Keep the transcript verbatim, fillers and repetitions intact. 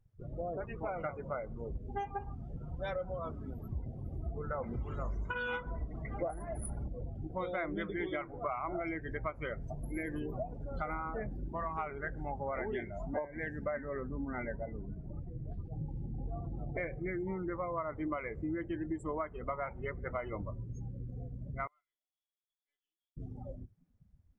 thirty-five. thirty-five, no. Where am I? Pull down, pull down. Full time, they play that for I'm going to let the passer. Lady, Kana, Moron Hall, let me go again. Lady by the Lumina Legalo. Eh, you never were a Timale. You wait to be so watch a bagage, you have the Bayomba.